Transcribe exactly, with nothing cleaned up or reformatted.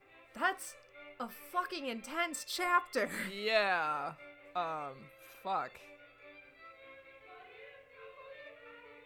That's a fucking intense chapter. Yeah. Um, fuck.